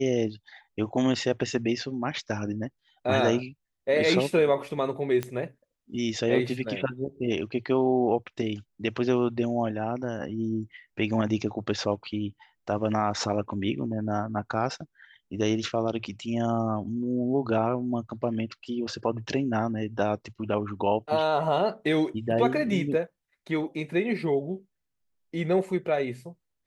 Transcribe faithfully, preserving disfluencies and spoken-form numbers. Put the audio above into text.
é, eu comecei a perceber isso mais tarde, né? Mas Ah, daí eu é, é só estranho acostumar no começo, né? isso aí É eu tive que estranho. fazer o quê? O que que eu optei? Depois eu dei uma olhada e peguei uma dica com o pessoal que estava na sala comigo, né, na, na casa, e daí eles falaram que tinha um lugar, um acampamento que você pode treinar, né, dar, tipo, dar os golpes, Aham, eu. e Tu daí, acredita que eu entrei no jogo e não fui pra isso?